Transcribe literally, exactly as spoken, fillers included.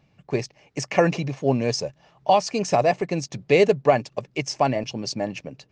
request is currently before NERSA, asking South Africans to bear the brunt of its financial mismanagement.